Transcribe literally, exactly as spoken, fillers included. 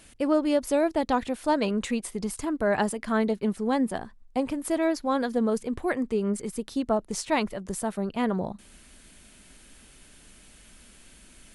It will be observed that Doctor Fleming treats the distemper as a kind of influenza, and considers one of the most important things is to keep up the strength of the suffering animal.